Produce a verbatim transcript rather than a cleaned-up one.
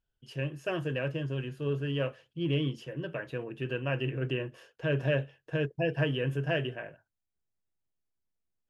以前上次聊天的时候，你说是要一年以前的版权，我觉得那就有点太太太太太延迟太厉害了。